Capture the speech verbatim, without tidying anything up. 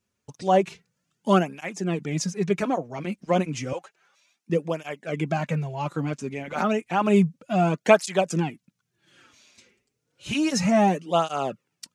looked like on a night-to-night basis. It's become a running, running joke that when I, I get back in the locker room after the game, I go, how many how many uh, cuts you got tonight? He has had uh,